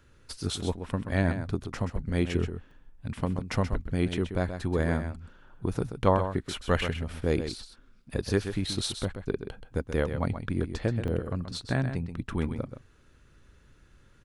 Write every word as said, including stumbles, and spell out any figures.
Just look from An to the trumpet major, and from the trumpet major back to An, with a dark expression of face, as if he suspected that there might be a tender understanding between them.